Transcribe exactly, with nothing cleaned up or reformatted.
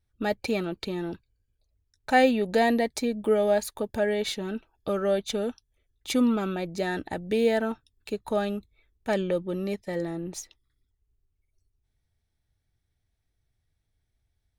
matino tino. Ka Uganda Tea Growers Cooperation oroco cuma majan abiro ki kony pa lobo Netherlands.